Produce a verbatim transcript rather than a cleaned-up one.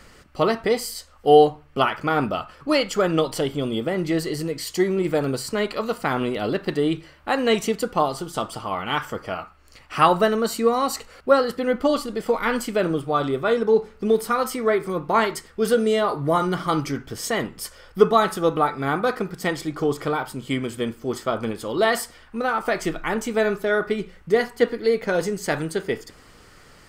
Polypus, or Black Mamba, which, when not taking on the Avengers, is an extremely venomous snake of the family Allipidae and native to parts of sub-Saharan Africa. How venomous, you ask? Well, it's been reported that before antivenom was widely available, the mortality rate from a bite was a mere one hundred percent. The bite of a black mamba can potentially cause collapse in humans within forty-five minutes or less, and without effective antivenom therapy, death typically occurs in seven to fifteen.